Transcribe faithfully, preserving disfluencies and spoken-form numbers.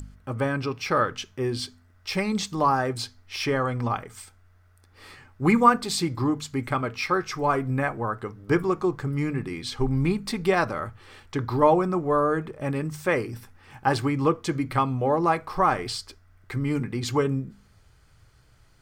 Evangel Church is Changed Lives, Sharing Life. We want to see groups become a church-wide network of biblical communities who meet together to grow in the Word and in faith as we look to become more like Christ, communities where